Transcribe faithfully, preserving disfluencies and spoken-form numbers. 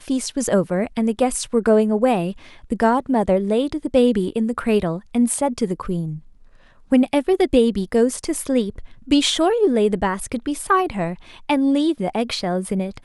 feast was over and the guests were going away, the godmother laid the baby in the cradle and said to the queen, "Whenever the baby goes to sleep, be sure you lay the basket beside her and leave the eggshells in it